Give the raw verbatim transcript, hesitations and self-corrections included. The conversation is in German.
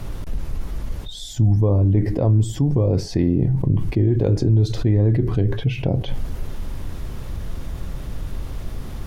Suva liegt am Suva-See und gilt als industriell geprägte Stadt.